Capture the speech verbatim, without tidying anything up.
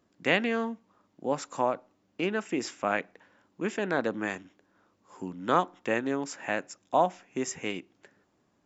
Daniel was caught in a fistfight with another man who knocked Daniel's hats off his head